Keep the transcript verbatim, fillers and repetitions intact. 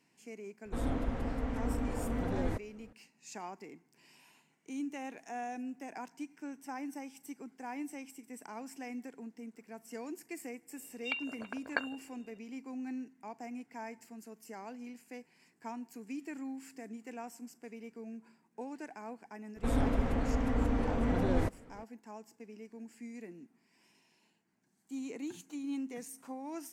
Regelung. Das ist ein wenig schade. In der, ähm, der Artikel zweiundsechzig und dreiundsechzig des Ausländer- und Integrationsgesetzes regeln den Widerruf von Bewilligungen. Abhängigkeit von Sozialhilfe kann zu Widerruf der Niederlassungsbewilligung oder auch einen Aufenthaltsbewilligung führen. Die Richtlinien der S K O